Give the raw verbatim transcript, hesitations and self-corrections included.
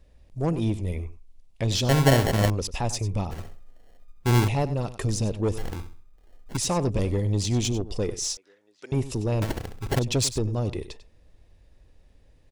One evening, as Jean Valjean was passing by, when he had not Cosette with him, he saw the beggar in his usual place, beneath the lamp which had just been lighted.